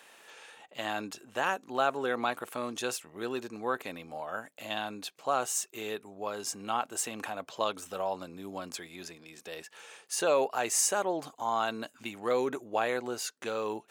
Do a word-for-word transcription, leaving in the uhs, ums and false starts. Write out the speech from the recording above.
And that lavalier microphone just really didn't work anymore. And plus, it was not the same kind of plugs that all the new ones are using these days. So I settled on the Rode Wireless Go